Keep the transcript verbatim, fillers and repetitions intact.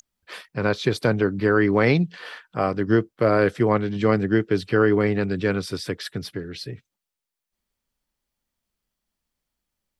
And that's just under Gary Wayne. Uh, the group, uh, if you wanted to join the group, is Gary Wayne and the Genesis six Conspiracy.